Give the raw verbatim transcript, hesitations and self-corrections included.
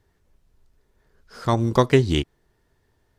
Không có cái gì.